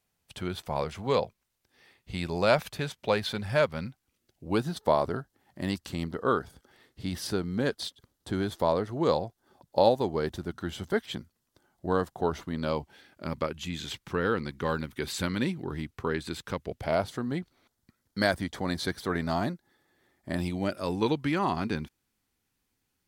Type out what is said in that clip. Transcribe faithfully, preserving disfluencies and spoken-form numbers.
to his Father's will. He left his place in heaven with his Father, and he came to earth. He submits to his Father's will all the way to the crucifixion, where, of course, we know about Jesus' prayer in the Garden of Gethsemane, where he prays, "This cup will pass from me." Matthew twenty-six thirty-nine, and he went a little beyond and